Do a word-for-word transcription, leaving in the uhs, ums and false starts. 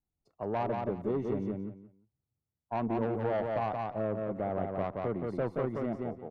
a lot of division on the overall thought of a guy like Brock Purdy. So, for example,